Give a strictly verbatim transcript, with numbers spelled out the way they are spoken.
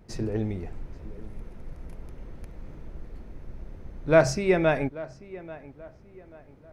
العلمية، لا سيما إن